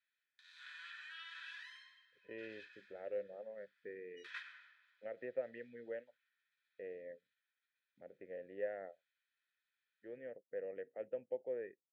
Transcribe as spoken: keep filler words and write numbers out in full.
Sí, sí, claro, hermano. Este, un artista también muy bueno, eh, Martín Elías junior, pero le falta un poco de,